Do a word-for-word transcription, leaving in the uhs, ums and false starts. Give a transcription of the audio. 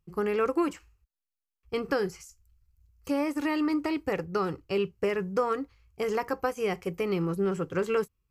con el orgullo. Entonces, ¿qué es realmente el perdón? El perdón es la capacidad que tenemos nosotros los